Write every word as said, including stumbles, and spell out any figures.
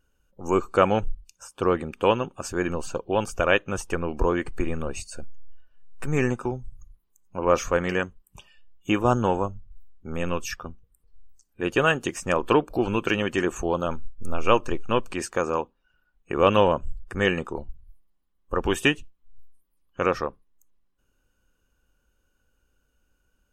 «Вы к кому?» — строгим тоном осведомился он, старательно стянув брови к переносице. «К Мельникову». «Ваша фамилия?» «Иванова». «Минуточку». Лейтенантик снял трубку внутреннего телефона, нажал три кнопки и сказал: «Иванова, к Мельникову». «Пропустить?» «Хорошо».